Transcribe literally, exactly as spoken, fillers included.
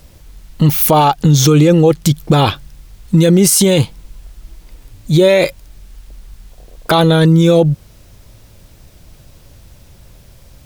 nfa nzɔliɛ ngɔ tikpa niɛ mi siɛ yɛ kana niɔ